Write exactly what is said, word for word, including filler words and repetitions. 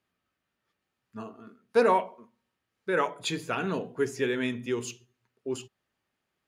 No, uhm, però però ci stanno questi elementi os os